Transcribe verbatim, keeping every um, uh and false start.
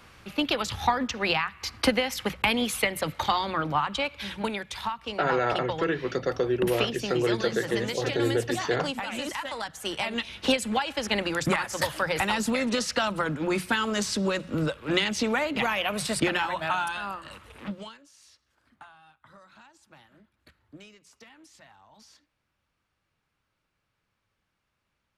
I think it was hard to react to this with any sense of calm or logic when you're talking about people facing these illnesses. And this gentleman specifically faces epilepsy, and his wife is going to be responsible yes. for his. And as we've discovered, we found this with Nancy Reagan. Right. I was just you know uh, oh. once uh, her husband needed stem cells.